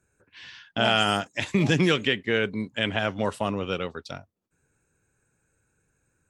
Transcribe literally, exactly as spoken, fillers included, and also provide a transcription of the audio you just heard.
uh, and then you'll get good and, and have more fun with it over time.